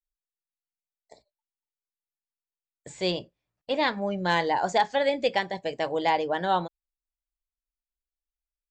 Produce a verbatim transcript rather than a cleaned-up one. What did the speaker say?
Sí, era muy mala. O sea, Fer Dente canta espectacular, igual no vamos.